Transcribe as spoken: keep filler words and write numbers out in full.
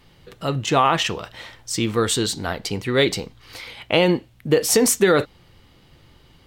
of Joshua. See verses nineteen through eighteen. And that since there are